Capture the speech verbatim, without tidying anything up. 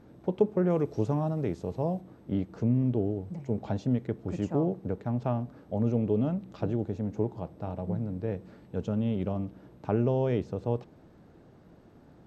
포트폴리오를 구성하는 데 있어서 이 금도 네. 좀 관심 있게 보시고 그쵸. 이렇게 항상 어느 정도는 가지고 계시면 좋을 것 같다라고 음. 했는데 여전히 이런 달러에 있어서